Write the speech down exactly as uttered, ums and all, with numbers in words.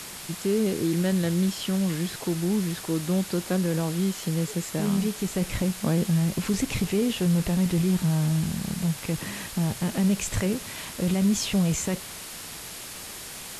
Et ils mènent la mission jusqu'au bout, jusqu'au don total de leur vie si nécessaire. Une vie qui est sacrée. Oui. Vous écrivez, je me permets de lire un, donc, un, un extrait, « La mission est sacrée.